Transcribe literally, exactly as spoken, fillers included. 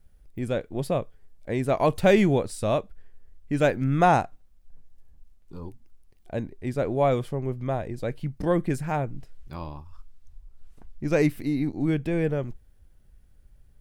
He's like, what's up? And he's like, I'll tell you what's up. He's like, Matt. Oh. And he's like, why? What's wrong with Matt? He's like, he broke his hand. Oh. He's like, he, he, we were doing um